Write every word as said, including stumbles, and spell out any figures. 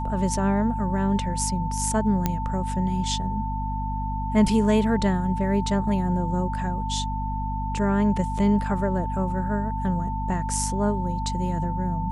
of his arm around her seemed suddenly a profanation, and he laid her down very gently on the low couch, drawing the thin coverlet over her, and went back slowly to the other room.